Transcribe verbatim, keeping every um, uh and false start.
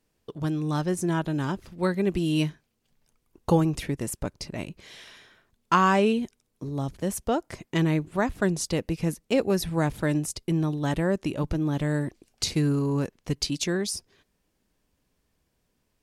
when love is not enough, we're going to be going through this book today. I love this book, and I referenced it because it was referenced in the letter, the open letter to the teachers